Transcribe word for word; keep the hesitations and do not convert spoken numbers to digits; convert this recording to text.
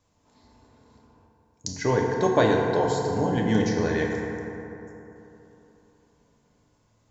джой кто поет тост мой любимый человек